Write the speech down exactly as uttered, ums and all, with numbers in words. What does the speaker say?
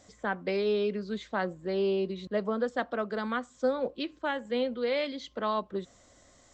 saberes, os fazeres, levando essa programação e fazendo eles próprios